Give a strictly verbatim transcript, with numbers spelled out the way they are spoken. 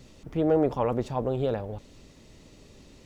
พี่ไม่มีความรับผิดชอบเรื่องเหี้ยอะไรวะ